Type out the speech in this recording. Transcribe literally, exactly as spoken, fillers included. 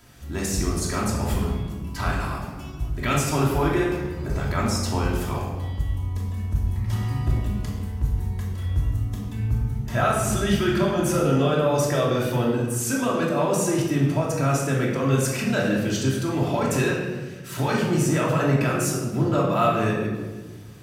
lässt sie uns ganz offen teilhaben. Eine ganz tolle Folge mit einer ganz tollen Frau. Herzlich willkommen zu einer neuen Ausgabe von Zimmer mit Aussicht, dem Podcast der McDonald's Kinderhilfe Stiftung. Heute freue ich mich sehr auf eine ganz wunderbare